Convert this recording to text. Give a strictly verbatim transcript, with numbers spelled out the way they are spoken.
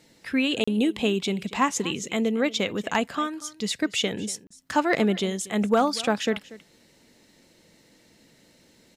Create a new page in Capacities and enrich it with icons, descriptions, cover images, and well-structured